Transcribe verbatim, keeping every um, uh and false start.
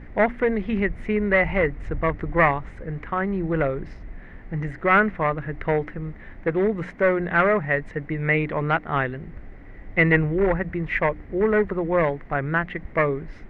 Often he had seen their heads above the grass and tiny willows, and his grandfather had told him that all the stone arrowheads had been made on that island, and in war had been shot all over the world by magic bows.